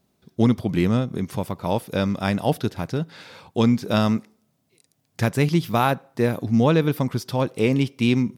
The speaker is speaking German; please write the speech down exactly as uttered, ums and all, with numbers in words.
ohne Probleme im Vorverkauf ähm, einen Auftritt hatte. Und ähm, tatsächlich war der Humorlevel von Chris Tall ähnlich dem